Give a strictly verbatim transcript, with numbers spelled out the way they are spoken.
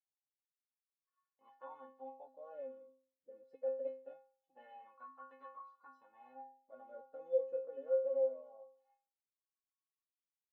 En este momento un poco de, de música triste, de un cantante que todas sus canciones, bueno, me gustan mucho en realidad, pero